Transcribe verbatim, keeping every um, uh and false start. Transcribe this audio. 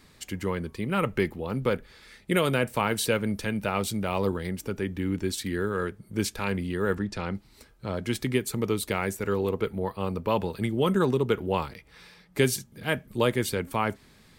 to join the team. Not a big one, but, you know, in that five, seven, ten thousand dollar range that they do this year or this time of year every time, uh, just to get some of those guys that are a little bit more on the bubble. And you wonder a little bit why. Because, at, like I said, five